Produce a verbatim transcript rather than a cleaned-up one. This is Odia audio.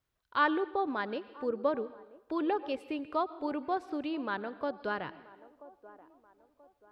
ଆଲୁପମାନେ ପୂର୍ବରୁ ପୁଲକେଶୀଙ୍କ ପୂର୍ବସୂରୀମାନଙ୍କ ଦ୍ୱାରା